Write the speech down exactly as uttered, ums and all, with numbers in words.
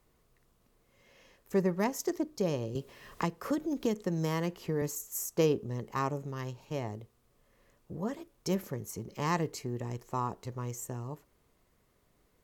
For the rest of the day, I couldn't get the manicurist's statement out of my head. What a difference in attitude, I thought to myself.